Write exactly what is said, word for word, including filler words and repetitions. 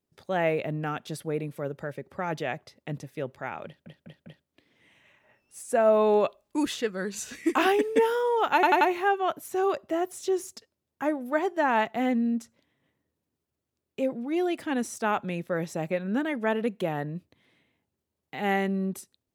play and not just waiting for the perfect project and to feel proud. So, ooh, shivers. I know. I, I have, so that's just, I read that and it really kind of stopped me for a second. And then I read it again and